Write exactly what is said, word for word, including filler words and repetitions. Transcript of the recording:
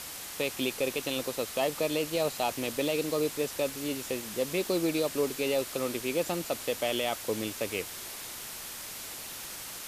पे क्लिक करके चैनल को सब्सक्राइब कर लीजिए और साथ में बेल आइकन को भी प्रेस कर दीजिए, जिससे जब भी कोई वीडियो अपलोड किया जाए उसका नोटिफिकेशन सबसे पहले आपको मिल सके।